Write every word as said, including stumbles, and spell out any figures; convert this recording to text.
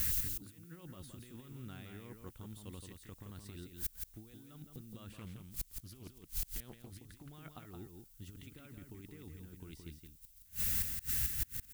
যোগেন্দ্ৰ বাসুদেৱন নাইৰৰ প্ৰথম চলচ্চিত্ৰখন আছিল পুৱেল্লাম উনবাসম, য'ত তেওঁ অজিত কুমাৰ আৰু জ্যোতিকাৰ বিপৰীতে অভিনয় কৰিছিল।